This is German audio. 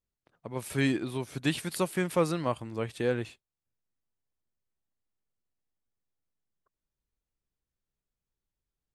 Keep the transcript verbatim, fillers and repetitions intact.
Aber für, so für dich wird es auf jeden Fall Sinn machen, sag ich dir ehrlich.